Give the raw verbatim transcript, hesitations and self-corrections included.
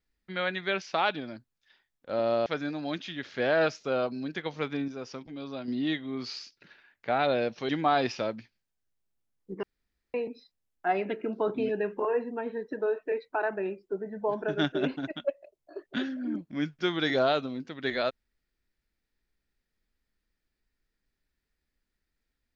meu aniversário, né? Ah, fazendo um monte de festa, muita confraternização com meus amigos. Cara, foi demais, sabe? Então, parabéns. Ainda que um pouquinho depois, mas já te dou os seus parabéns. Tudo de bom para você. Muito obrigado, muito obrigado.